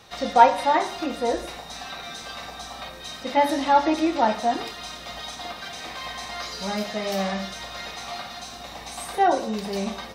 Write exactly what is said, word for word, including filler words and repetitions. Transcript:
to bite-sized pieces. Depends on how big you'd like them. Right there. So easy.